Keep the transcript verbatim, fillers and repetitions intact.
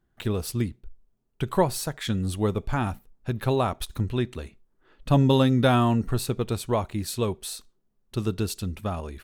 miraculous leap, to cross sections where the path had collapsed completely, tumbling down precipitous rocky slopes to the distant valley